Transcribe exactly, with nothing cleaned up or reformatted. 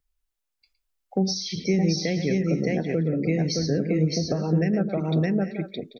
Considéré d'ailleurs comme un apôtre guérisseur, on le compara même à Pluton.